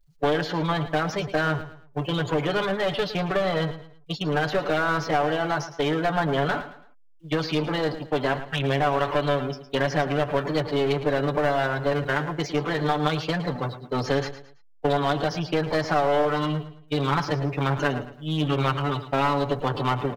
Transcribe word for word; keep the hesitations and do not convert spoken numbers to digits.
poder subir más distancia y está mucho mejor. Yo también, de hecho, siempre mi gimnasio acá se abre a las seis de la mañana. Yo siempre, tipo, ya primera hora, cuando ni siquiera se abre la puerta, ya estoy ahí esperando para entrar, porque siempre no, no hay gente, pues. Entonces, como no hay casi gente a esa hora y más, es mucho más tranquilo, más relajado, te puedes tomar tu